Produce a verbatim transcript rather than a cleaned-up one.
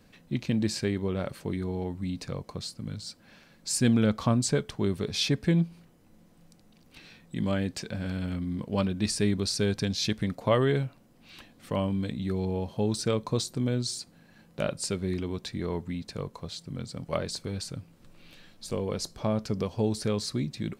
You can disable that for your retail customers. Similar concept with shipping. You might um, want to disable certain shipping courier from your wholesale customers. That's available to your retail customers and vice versa. So as part of the wholesale suite, you'd